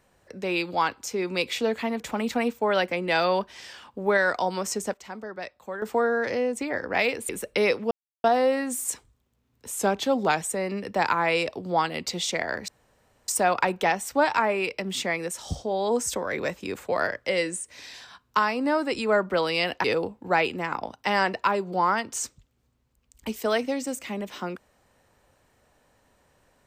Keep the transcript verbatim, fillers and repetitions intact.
they want to make sure they're kind of twenty twenty-four. Like, I know we're almost to September, but quarter four is here, right? It was such a lesson that I wanted to share. So I guess what I am sharing this whole story with you for is I know that you are brilliant at you right now. And I want, I feel like there's this kind of hunger